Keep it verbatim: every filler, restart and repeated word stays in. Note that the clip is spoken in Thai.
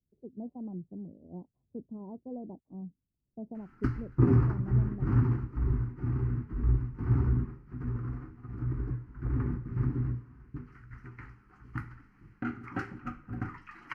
รู้สึกไม่สม่ำเสมออะสุดท้ายก็เลยแบบอ่ะไปสมัครฟิตเนสแล้วกันแล้วมันแบบ